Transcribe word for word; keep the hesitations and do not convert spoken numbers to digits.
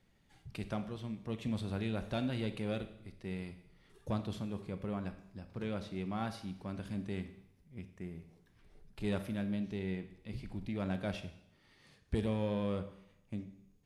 que están próximos a salir las tandas y hay que ver este, cuántos son los que aprueban las, las pruebas y demás y cuánta gente este, queda finalmente ejecutiva en la calle. Pero en,